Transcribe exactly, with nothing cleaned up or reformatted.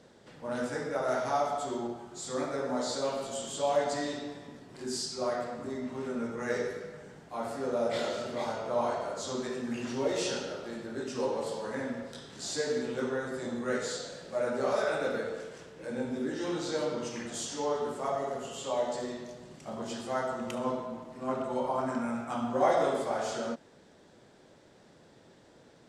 When I think that I have to surrender myself to society, it's like being put in a grave. I feel that as if I had died. And so the individuation of the individual was for him to saving, liberating grace. But at the other end of it, an individualism which would destroy the fabric of society, and which in fact would not, not go on in an unbridled fashion.